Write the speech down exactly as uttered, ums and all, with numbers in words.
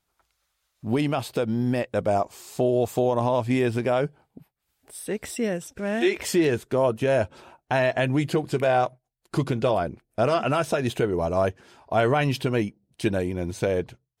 We must have met about four, four and a half years ago. Six years, Greg. Six years, God, yeah. And, and we talked about Cook and Dine. And I, and I say this to everyone. I, I arranged to meet Janine and said,